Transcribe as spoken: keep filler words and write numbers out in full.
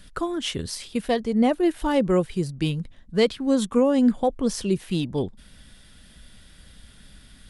Conscious, he felt in every fibre of his being that he was growing hopelessly feeble.